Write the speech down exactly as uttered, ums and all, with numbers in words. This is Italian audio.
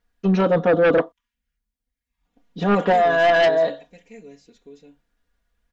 Giunge la temperatura troppo. Diciamo che Perché, scusa? Perché questo, scusa?